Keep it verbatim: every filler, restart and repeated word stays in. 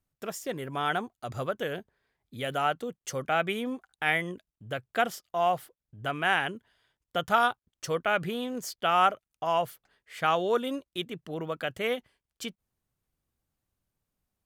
चित्रस्य निर्माणम् अभवत् यदा तु छोटा भीम् and the curse of the man तथा छोटा भीम् स्टार् आफ् शाओलिन् इति पूर्वकथे चित्रीकृतम्।